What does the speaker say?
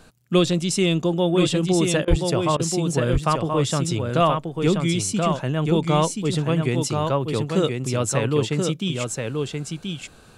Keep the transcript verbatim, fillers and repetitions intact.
洛杉矶县公共卫生部在二十九号新闻发布会上警告，由于细菌含量过高，卫生官员警告游客不要在洛杉矶地区。